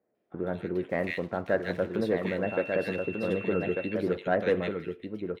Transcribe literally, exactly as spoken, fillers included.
durante il weekend con tante altre persone che come me si aspettano effettivamente l'obiettivo di lo Stripe, ma l'obiettivo di lo